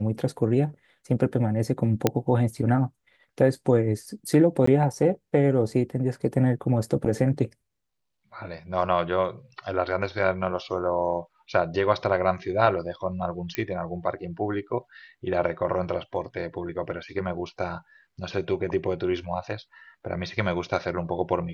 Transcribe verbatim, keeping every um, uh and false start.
muy transcurrida, siempre permanece como un poco congestionado. Entonces, pues sí lo podrías hacer, pero sí tendrías que tener como esto presente. Vale, no, no, yo en las grandes ciudades no lo suelo, o sea, llego hasta la gran ciudad, lo dejo en algún sitio, en algún parking público y la recorro en transporte público, pero sí que me gusta, no sé tú qué tipo de turismo haces, pero a mí sí que me gusta hacerlo un poco por mi